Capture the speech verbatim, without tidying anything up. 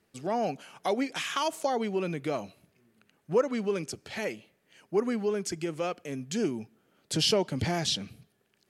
wrong, are we? How far are we willing to go? What are we willing to pay? What are we willing to give up and do to show compassion?